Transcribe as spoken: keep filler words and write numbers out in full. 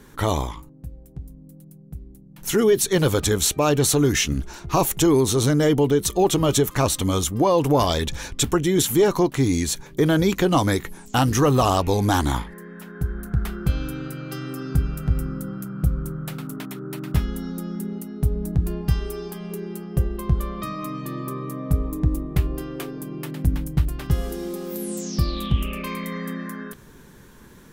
car. Through its innovative Spider solution, Huff Tools has enabled its automotive customers worldwide to produce vehicle keys in an economic and reliable manner.